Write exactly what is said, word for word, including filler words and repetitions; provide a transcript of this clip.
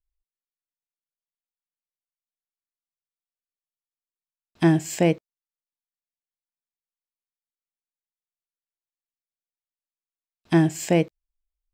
Un fait. Un fait.